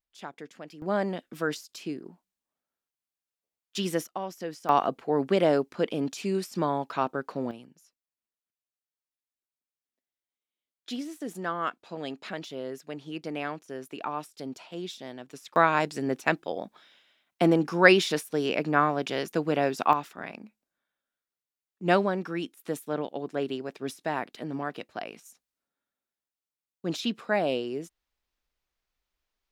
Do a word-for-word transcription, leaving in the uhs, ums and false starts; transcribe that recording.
chapter twenty-one, verse two. Jesus also saw a poor widow put in two small copper coins. Jesus is not pulling punches when he denounces the ostentation of the scribes in the temple and then graciously acknowledges the widow's offering. No one greets this little old lady with respect in the marketplace. When she prays,